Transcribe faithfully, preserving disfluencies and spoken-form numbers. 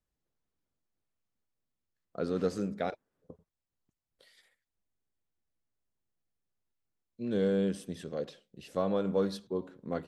Also das sind gar, nö, ist nicht so weit. Ich war mal in Wolfsburg, mag